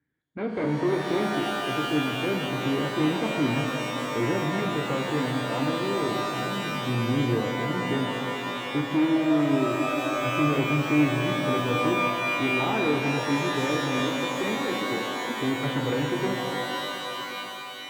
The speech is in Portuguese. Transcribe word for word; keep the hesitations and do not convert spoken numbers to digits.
Não, cara, interessante. Eu tô perguntando porque assim, eu nunca fui, né? Eu já vi o pessoal treinando lá, mas eu, de nível, eu não tenho. Porque, assim, eu comecei jiu-jitsu pelo Brasil, e lá eu comecei de dez, né? Tem, tipo, tem faixa branca e tem